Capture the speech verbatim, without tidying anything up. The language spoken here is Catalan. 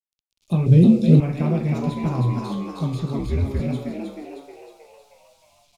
El vell remarcava aquestes paraules, com si volgués refer-les.